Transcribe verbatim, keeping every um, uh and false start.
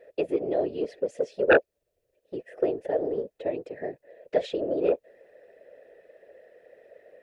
Is it no use, Missus Hewitt?" he exclaimed suddenly, turning to her. "Does she mean it?"